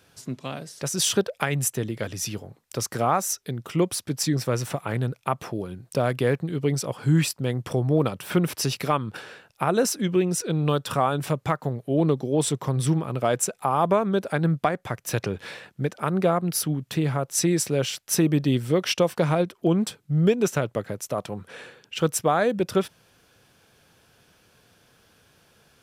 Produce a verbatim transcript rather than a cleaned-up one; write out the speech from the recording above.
Das ist Schritt eins der Legalisierung. Das Gras in Clubs bzw. Vereinen abholen. Da gelten übrigens auch Höchstmengen pro Monat, fünfzig Gramm. Alles übrigens in neutralen Verpackungen, ohne große Konsumanreize, aber mit einem Beipackzettel. Mit Angaben zu T H C C B D Wirkstoffgehalt und Mindesthaltbarkeitsdatum. Schritt zwei betrifft